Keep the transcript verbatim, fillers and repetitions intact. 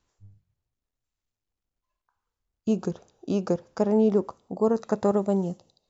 игорь игорь корнелюк город которого нет